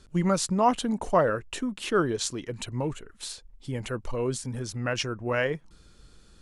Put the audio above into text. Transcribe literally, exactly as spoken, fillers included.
"We must not inquire too curiously into motives," he interposed in his measured way.